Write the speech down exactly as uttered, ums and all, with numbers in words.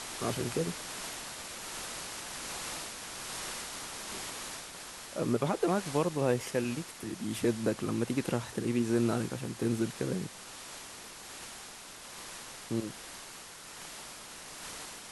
عشان كده اما يبقى حد معاك برضه هيخليك ت- يشدك لما تيجي تروح تلاقيه بيزن عليك عشان تنزل كده يعني. مم.